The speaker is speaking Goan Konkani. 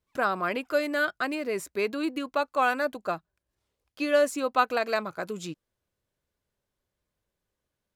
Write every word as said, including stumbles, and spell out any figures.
प्रामाणीकय ना आनी रेस्पेदूय दिवपाक कळना तुका. किळस येवपाक लागल्या म्हाका तुजी.